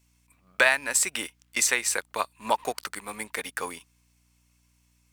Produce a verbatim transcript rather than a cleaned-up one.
ꯕꯦꯟ ꯑꯁꯤꯒꯤ ꯏꯁꯩ ꯁꯛꯄ ꯃꯀꯣꯛꯇꯨꯒꯤ ꯃꯃꯤꯡ ꯀꯔꯤ ꯀꯧꯏ?